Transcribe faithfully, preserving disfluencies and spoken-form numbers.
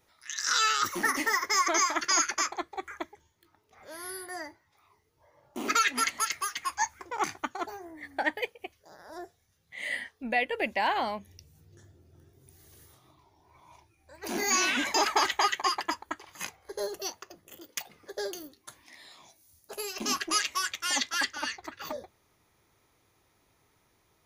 बैठो बेटा।